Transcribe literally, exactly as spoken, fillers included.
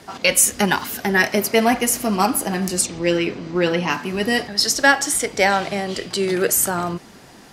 It's enough, and I, it's been like this for months, and I'm just really, really happy with it. I was just about to sit down and do some